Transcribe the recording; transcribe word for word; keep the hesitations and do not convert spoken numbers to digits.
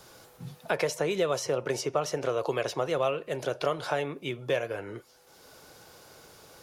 Aquesta illa va ser el principal centre de comerç medieval entre Trondheim i Bergen.